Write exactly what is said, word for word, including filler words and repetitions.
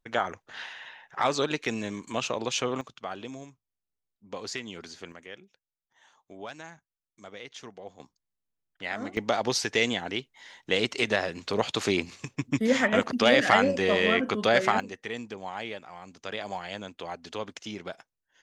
ارجع له. عاوز اقول لك ان ما شاء الله الشباب اللي كنت بعلمهم بقوا سينيورز في المجال، وانا ما بقتش ربعهم. يعني لما اه، جيت بقى ابص تاني عليه لقيت ايه ده، انتوا رحتوا فين؟ في انا حاجات كنت كتير واقف ايوه عند اتطورت كنت واقف واتغيرت. عند ترند معين او عند طريقة معينة، انتوا عديتوها بكتير بقى.